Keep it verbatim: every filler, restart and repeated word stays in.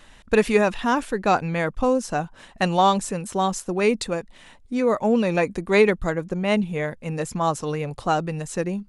But if you have half forgotten Mariposa, and long since lost the way to it, you are only like the greater part of the men here in this mausoleum club in the city.